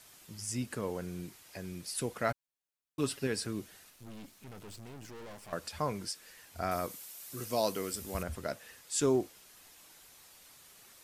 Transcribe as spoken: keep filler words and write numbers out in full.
Zico and and Sokratis, those players who we you know those names roll off our tongues. Uh, Rivaldo is one I forgot. So